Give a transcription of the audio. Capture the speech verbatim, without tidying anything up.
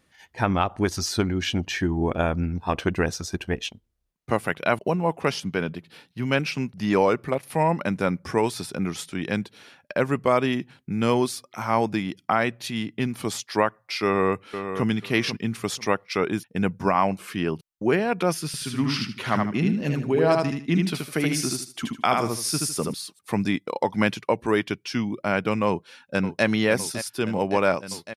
come up with a solution to um, how to address the situation. Perfect. I have one more question, Benedikt. You mentioned the oil platform and then process industry, and everybody knows how the I T infrastructure, uh, communication infrastructure is in a brown field. Where does the solution come in, and where are the interfaces to other systems, from the augmented operator to, I don't know, an M E S system or what else?